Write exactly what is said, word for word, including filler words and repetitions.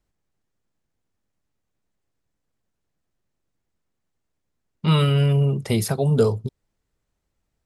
Ừm, thì sao cũng được.